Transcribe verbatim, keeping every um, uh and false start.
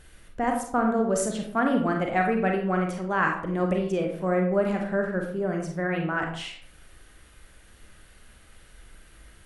Beth's bundle was such a funny one that everybody wanted to laugh, but nobody did, for it would have hurt her feelings very much.